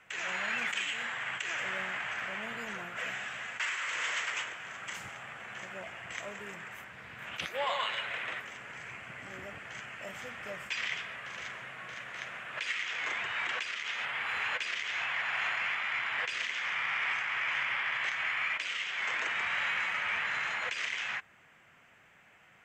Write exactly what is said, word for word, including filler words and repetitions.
ऐसे कैसे